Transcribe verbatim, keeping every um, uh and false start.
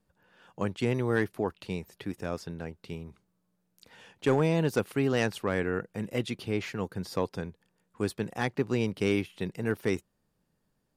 on January fourteenth, two thousand nineteen. Joanne is a freelance writer and educational consultant who has been actively engaged in interfaith